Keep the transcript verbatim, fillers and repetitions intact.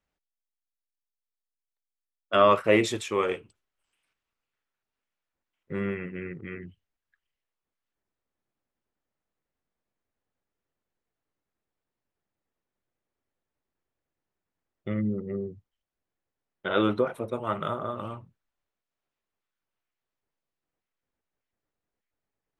اه خيشت شويه. امم امم امم لا، دول تحفه طبعا. اه اه اه.